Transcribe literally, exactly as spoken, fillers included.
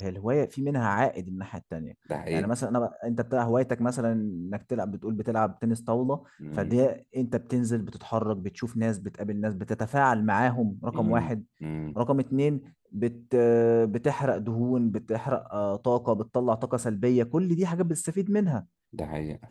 هي الهوايه في منها عائد الناحيه التانيه. ده يعني حقيقي. مثلا انا ب- انت بتاع هوايتك مثلا انك تلعب، بتقول بتلعب تنس طاوله، مم. فدي انت بتنزل بتتحرك بتشوف ناس بتقابل ناس بتتفاعل معاهم، رقم مم. واحد. مم. رقم اتنين، بت بتحرق دهون، بتحرق آه، طاقه، بتطلع طاقه سلبيه، كل دي حاجات بتستفيد منها. ده حقيقي.